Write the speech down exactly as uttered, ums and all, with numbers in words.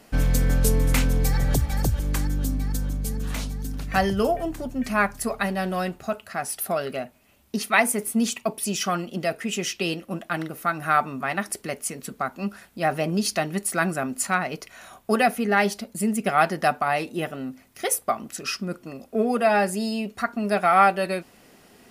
Hallo und guten Tag zu einer neuen Podcast-Folge. Ich weiß jetzt nicht, ob Sie schon in der Küche stehen und angefangen haben, Weihnachtsplätzchen zu backen. Ja, wenn nicht, dann wird es langsam Zeit. Oder vielleicht sind Sie gerade dabei, Ihren Christbaum zu schmücken. Oder Sie packen gerade